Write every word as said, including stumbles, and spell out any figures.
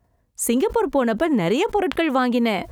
Singapore போனப்ப நிறைய பொருட்கள் வாங்கினேன்.